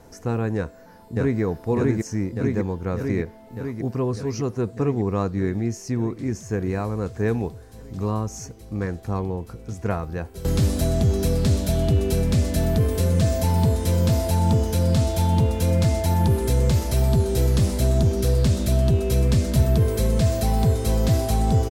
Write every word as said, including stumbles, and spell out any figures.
staranja, brige o porodici i demografije. Upravo slušate prvu radio emisiju iz serijala na temu Glas mentalnog zdravlja.